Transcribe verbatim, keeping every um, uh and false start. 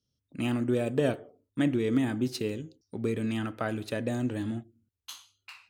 Nino dwe adek me dwe me abicel obedo nino pa lucaden remo.